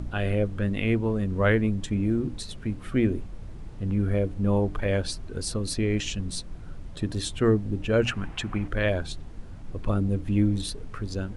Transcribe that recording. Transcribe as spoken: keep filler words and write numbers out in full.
I have been able in writing to you to speak freely, and you have no past associations to disturb the judgment to be passed upon the views presented.